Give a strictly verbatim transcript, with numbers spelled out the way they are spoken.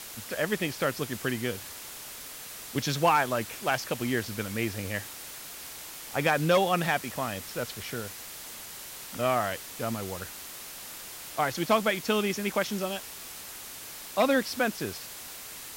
everything starts looking pretty good. Which is why, like, last couple years has been amazing here. I got no unhappy clients, that's for sure. All right, got my water. All right, so we talked about utilities. Any questions on it? Other expenses.